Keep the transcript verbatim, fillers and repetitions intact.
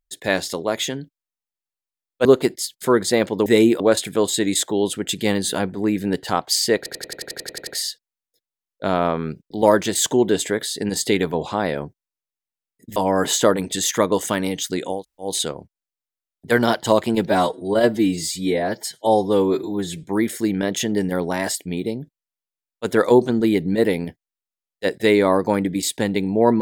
this past election. But look at, for example, the they Westerville City Schools, which again is, I believe, in the top six um, largest school districts in the state of Ohio, are starting to struggle financially also. They're not talking about levies yet, although it was briefly mentioned in their last meeting, but they're openly admitting that they are going to be spending more money